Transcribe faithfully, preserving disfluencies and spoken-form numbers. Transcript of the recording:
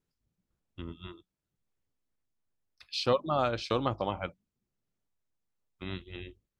م- الشاورما الشاورما طعمها حلو. م- م.